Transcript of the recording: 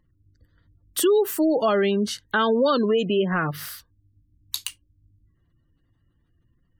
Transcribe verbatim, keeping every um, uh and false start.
two full orange and one wey dey half.